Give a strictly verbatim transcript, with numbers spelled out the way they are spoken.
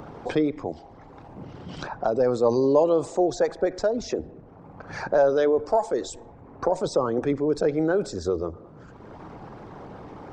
people. Uh, there was a lot of false expectation. Uh, there were prophets prophesying and people were taking notice of them.